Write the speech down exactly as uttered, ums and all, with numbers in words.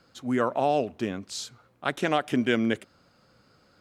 We are all dense. I cannot condemn Nick.